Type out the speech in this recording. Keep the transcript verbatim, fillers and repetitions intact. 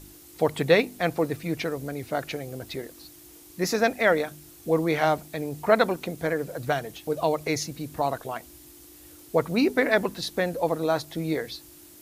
for today and for the future of manufacturing materials. This is an area where we have an incredible competitive advantage with our A C P product line. What we've been able to spend over the last two years